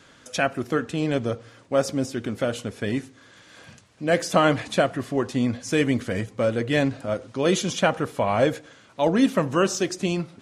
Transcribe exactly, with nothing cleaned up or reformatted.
Chapter thirteen of the Westminster Confession of Faith. Next time, chapter fourteen, Saving Faith. But again, uh, Galatians chapter five. I'll read from verse sixteen